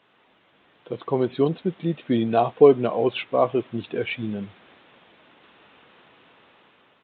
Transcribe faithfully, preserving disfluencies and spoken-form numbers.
Das Kommissionsmitglied für die nachfolgende Aussprache ist nicht erschienen.